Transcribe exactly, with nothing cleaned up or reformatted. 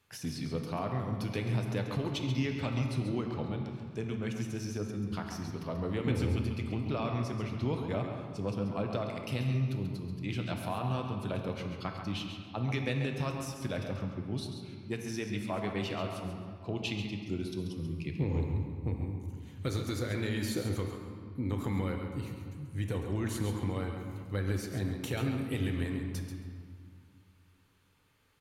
sie es übertragen und du denkst, der Coach in dir kann nie zur Ruhe kommen, denn du möchtest das jetzt in Praxis übertragen, weil wir haben jetzt im Prinzip die Grundlagen, sind wir schon durch, ja, so was man im Alltag erkennt und, und eh schon erfahren hat und vielleicht auch schon praktisch angewendet hat, vielleicht auch schon bewusst. Jetzt ist eben die Frage, welche Art von Coaching-Tipp würdest du uns mal mitgeben wollen? Also das eine ist einfach noch einmal, ich wiederhole es noch einmal, weil es ein Kernelement